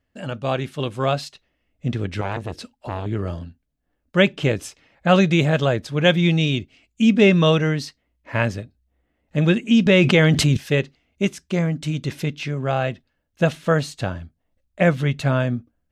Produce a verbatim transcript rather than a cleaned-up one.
and a body full of rust into a drive that's all your own. Brake kits, L E D headlights, whatever you need, eBay Motors has it. And with eBay Guaranteed Fit, it's guaranteed to fit your ride the first time, every time,